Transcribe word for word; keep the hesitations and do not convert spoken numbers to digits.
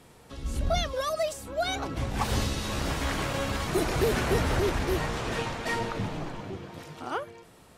Swim, Rolly, swim! Huh?